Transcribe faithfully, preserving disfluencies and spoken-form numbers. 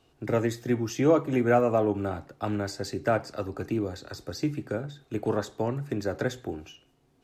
Redistribució equilibrada d'alumnat amb necessitats educatives específiques li correspon fins a tres punts.